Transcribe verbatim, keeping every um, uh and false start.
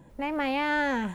ได้ไหมอ่ะ